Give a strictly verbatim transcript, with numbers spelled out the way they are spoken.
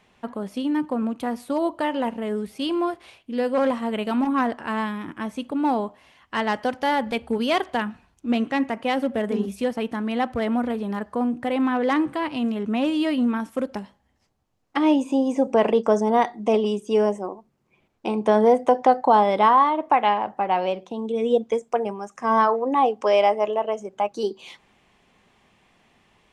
la cocina con mucho azúcar, las reducimos y luego las agregamos a- a- así como a la torta de cubierta. Me encanta, queda súper Sí. deliciosa y también la podemos rellenar con crema blanca en el medio y más frutas. Ay, sí, súper rico, suena delicioso. Entonces toca cuadrar para, para ver qué ingredientes ponemos cada una y poder hacer la receta aquí.